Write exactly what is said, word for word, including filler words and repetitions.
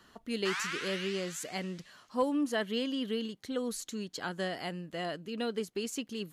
populated areas, and homes are really, really close to each other, and uh, you know, there's basically